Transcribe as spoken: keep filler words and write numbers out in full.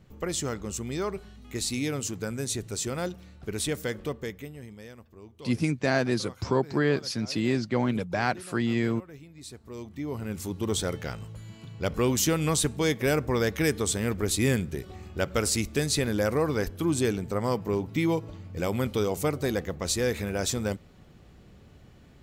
Precios al consumidor que siguieron su tendencia estacional, pero sí afectó a pequeños y medianos productores. Do you think that is appropriate since he is going to bat for you? Índices productivos en el futuro cercano. La producción no se puede crear por decreto, señor presidente. La persistencia en el error destruye el entramado productivo, el aumento de oferta y la capacidad de generación de empleo.